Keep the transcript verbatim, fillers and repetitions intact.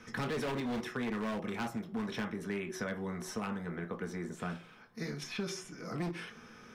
Conte's only won three in a row, but he hasn't won the Champions League, so everyone's slamming him in a couple of seasons' time. It's just, I mean,